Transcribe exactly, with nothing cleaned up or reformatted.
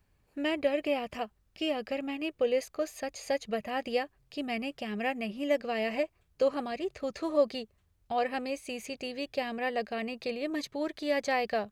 मैं डर गया था कि अगर मैंने पुलिस को सच सच बता दिया कि मैंने कैमरा नहीं लगवाया है, तो हमारी थू थू होगी और हमें सी सी टी वी कैमरा लगाने के लिए मजबूर किया जाएगा।